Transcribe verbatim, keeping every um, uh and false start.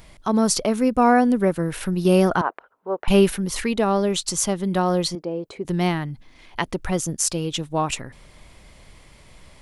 Almost every bar on the river from Yale up will pay from three dollars to seven dollars a day to the man at the present stage of water.